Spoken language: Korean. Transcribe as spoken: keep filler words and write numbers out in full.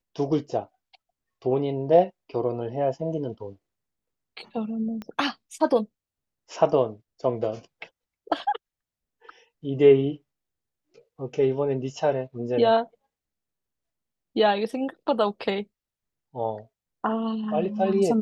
두 글자. 돈인데 결혼을 해야 생기는 돈. 결혼해서. 아, 사돈. 사돈. 정답. 이 대이. 오케이, 이번엔 네 차례. 문제 내. 야, 야, 이거 생각보다 오케이. 어, 아, 빨리빨리 해. 잠,